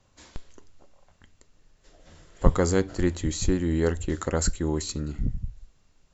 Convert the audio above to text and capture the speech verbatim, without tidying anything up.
показать третью серию яркие краски осени